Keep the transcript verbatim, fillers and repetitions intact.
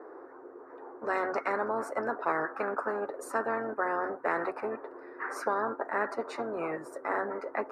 Land animals in the park include southern brown bandicoot, swamp Attichenuse, and a